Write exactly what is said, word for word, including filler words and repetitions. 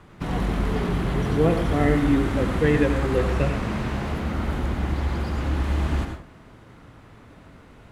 What are you afraid of, Alyssa?